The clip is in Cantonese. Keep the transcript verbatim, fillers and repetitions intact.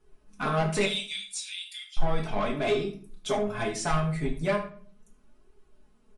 阿姐開枱未？仲係三缺一？